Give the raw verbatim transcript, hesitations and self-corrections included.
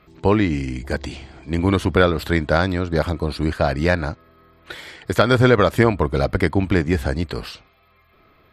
Paul y Katy. Ninguno supera los treinta años, viajan con su hija Ariana. Están de celebración porque la peque cumple diez añitos.